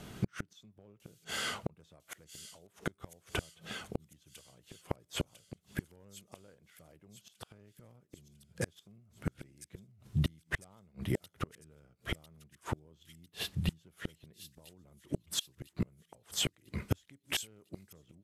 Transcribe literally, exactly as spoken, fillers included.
schützen wollte und deshalb Flächen aufgekauft hat, um diese Bereiche freizuhalten. Wir wollen alle Entscheidungsträger in Essen bewegen, die Planung, die aktuelle Planung, die vorsieht, diese Flächen in Bauland umzuwidmen, aufzugeben. Es gibt äh, Untersuchungen,